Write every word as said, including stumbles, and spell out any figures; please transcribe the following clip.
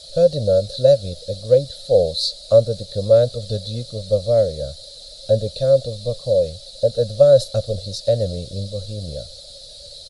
Ferdinand levied a great force under the command of the Duke of Bavaria and the Count of Bucquoy, and advanced upon his enemy in Bohemia.